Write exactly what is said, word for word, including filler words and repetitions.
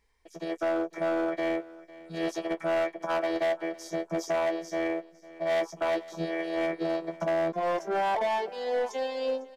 It's default loader, using the correct poly-network synthesizer. That's my carrier input, that's what I'm using.